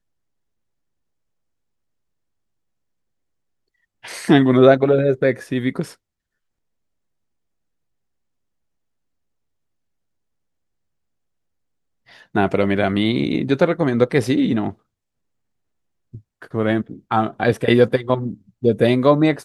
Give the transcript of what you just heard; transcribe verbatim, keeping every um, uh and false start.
Algunos ángulos específicos. Nada, pero mira, a mí yo te recomiendo que sí y no. Por ejemplo, ah, es que yo tengo, yo tengo mi